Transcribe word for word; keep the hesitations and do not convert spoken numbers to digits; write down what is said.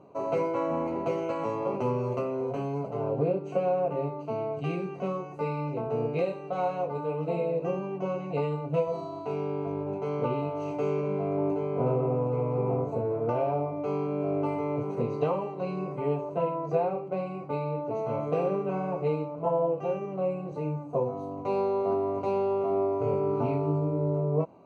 I will try to keep you comfy, and we'll get by with a little money and help each other out. But please don't leave your things out, baby. There's nothing I hate more than lazy folks.